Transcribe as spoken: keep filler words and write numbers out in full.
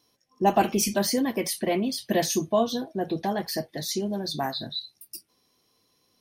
La participació en aquests premis pressuposa la total acceptació de les bases.